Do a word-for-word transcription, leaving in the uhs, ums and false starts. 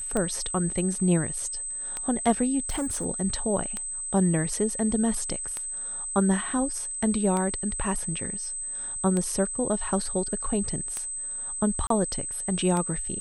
first on things nearest, on every utensil and toy, on nurses and domestics, on the house and yard and passengers, on the circle of household acquaintance, on politics and geography,